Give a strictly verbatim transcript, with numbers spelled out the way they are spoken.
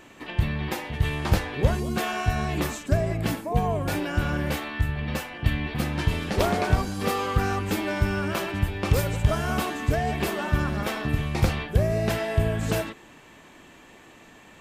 One night is taken for a night. Well, don't go around tonight, but it's bound to take a life. There's a